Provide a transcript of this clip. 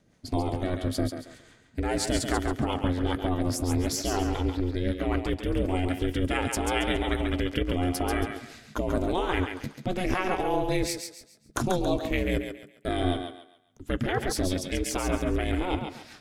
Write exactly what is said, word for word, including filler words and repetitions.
small characters. So United States government property is not going this line. Yes, sir, I'm going to go on deep doodle line if you do that. So I didn't want to go on deep doodle line, so I didn't go over the line. But they had all these co-located uh, repair facilities inside of their main hub.